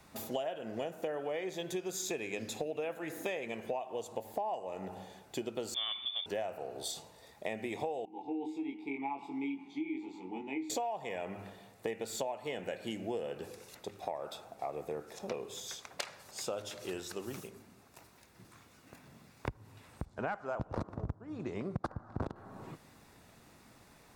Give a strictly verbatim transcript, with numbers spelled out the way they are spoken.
fled and went their ways into the city and told everything and what was befallen to the possessed devils. And behold, the whole city came out to meet Jesus, and when they saw him, they besought him that he would depart out of their coasts. Such is the reading. And after that wonderful reading,